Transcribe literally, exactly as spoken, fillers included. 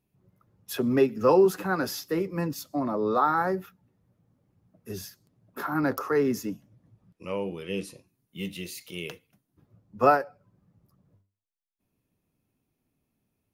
to make those kind of statements on a live is kind of crazy. No, it isn't. You're just scared. But